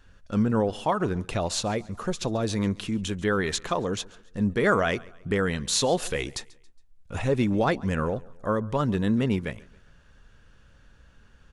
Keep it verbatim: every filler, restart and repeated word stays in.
a mineral harder than calcite and crystallizing in cubes of various colors, and barite, barium sulfate, a heavy white mineral, are abundant in many veins.